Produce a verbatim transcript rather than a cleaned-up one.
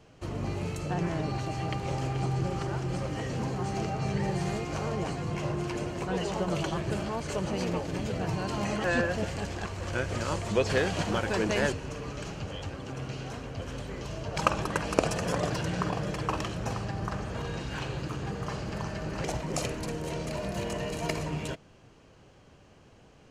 Ja, wat hè? Mark Quintijn.